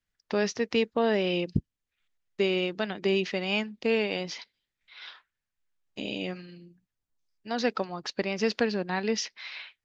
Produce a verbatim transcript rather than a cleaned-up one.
Todo este tipo de, de bueno, de diferentes, em, no sé, como experiencias personales